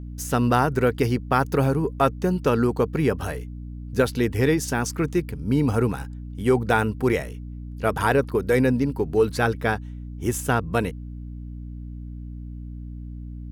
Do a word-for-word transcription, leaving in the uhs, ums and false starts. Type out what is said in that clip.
संवाद र केही पात्रहरू अत्यन्त लोकप्रिय भए, जसले धेरै सांस्कृतिक मिमहरूमा योगदान पुऱ्याए र भारतको दैनन्दिनको बोलचालका हिस्सा बने।